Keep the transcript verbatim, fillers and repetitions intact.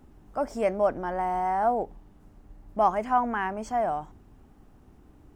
ก็เขียนบทมาแล้วบอกให้ท่องมาไม่ใช่หรอ